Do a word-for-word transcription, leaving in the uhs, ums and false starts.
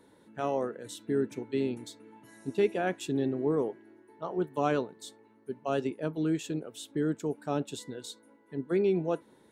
power as spiritual beings, and take action in the world, not with violence, but by the evolution of spiritual consciousness and bringing what